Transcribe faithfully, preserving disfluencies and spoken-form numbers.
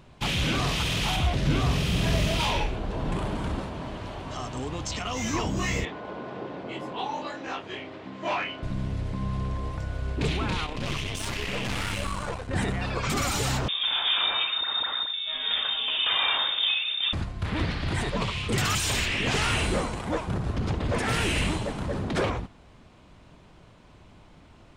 波動の力を見よう。It's all or nothing. Fight. Wow.